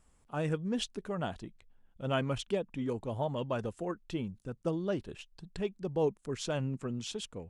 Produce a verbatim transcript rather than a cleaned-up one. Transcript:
I have missed the Carnatic, and I must get to Yokohama by the fourteenth at the latest to take the boat for San Francisco.